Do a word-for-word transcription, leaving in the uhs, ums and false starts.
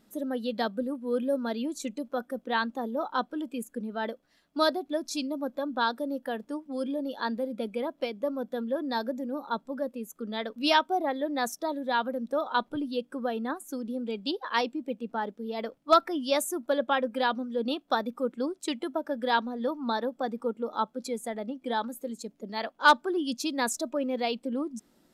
అవసరమయ్యే డబ్బులు ఊర్లో మరియు చుట్టుపక్క ప్రాంతాల్లో అప్పులు తీసుకునేవాడు. మొదట్లో చిన్న మొత్తం బాగానే కడుతూ ఊర్లోని అందరి దగ్గర పెద్ద మొత్తంలో నగదును అప్పుగా తీసుకున్నాడు. వ్యాపారాల్లో నష్టాలు రావడంతో అప్పులు ఎక్కువైనా సూర్యం రెడ్డి ఐపీ పెట్టి పారిపోయాడు. ఒక ఎస్ ఉప్పలపాడు గ్రామంలోనే పది కోట్లు, చుట్టుపక్క గ్రామాల్లో మరో పది కోట్లు అప్పు చేశాడని గ్రామస్తులు చెప్తున్నారు. అప్పులు ఇచ్చి నష్టపోయిన రైతులు